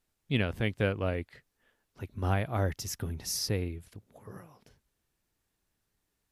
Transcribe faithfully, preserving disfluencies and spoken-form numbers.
you know, think that like, like my art is going to save the world.